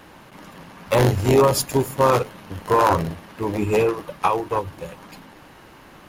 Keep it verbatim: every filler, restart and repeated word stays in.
And he was too far gone to be helped out of that.